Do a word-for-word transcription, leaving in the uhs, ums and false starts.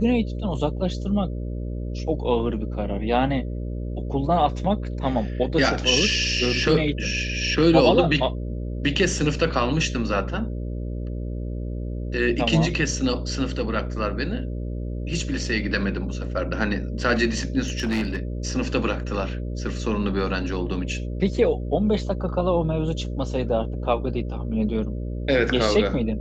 Düzgün eğitimden uzaklaştırmak çok ağır bir karar. Yani okuldan atmak tamam, o da ya çok ağır. Düzgün şö- eğitim. Şöyle Havalı, oldu. Bir, bir kez sınıfta kalmıştım zaten. Ee, tamam. İkinci kez sınıf, sınıfta bıraktılar beni. Hiçbir liseye gidemedim bu sefer de. Hani sadece disiplin suçu değildi. Sınıfta bıraktılar. Sırf sorunlu bir öğrenci olduğum için. Peki on beş dakika kala o mevzu çıkmasaydı, artık kavga değil tahmin ediyorum. Evet, geçecek kavga. miydin?